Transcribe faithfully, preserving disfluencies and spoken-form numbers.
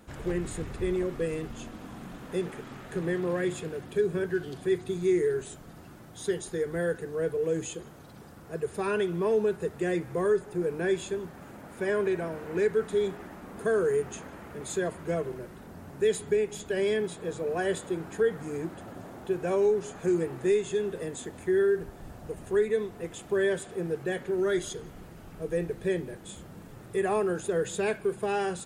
Quincentennial bench in commemoration of two hundred fifty years since the American Revolution, a defining moment that gave birth to a nation founded on liberty, courage, and self-government. This bench stands as a lasting tribute to those who envisioned and secured the freedom expressed in the Declaration of Independence. It honors their sacrifice